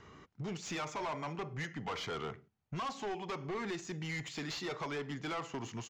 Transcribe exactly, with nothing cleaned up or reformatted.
Bu siyasal anlamda büyük bir başarı. Nasıl oldu da böylesi bir yükselişi yakalayabildiler sorusunu